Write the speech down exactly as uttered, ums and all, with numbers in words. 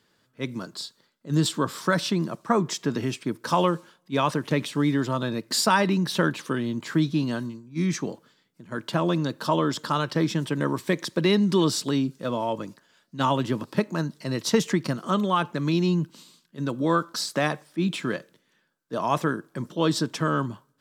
pigments. In this refreshing approach to the history of color, the author takes readers on an exciting search for the intriguing and unusual. In her telling, the color's connotations are never fixed, but endlessly evolving. Knowledge of a pigment and its history can unlock the meaning in the works that feature it. The author employs the term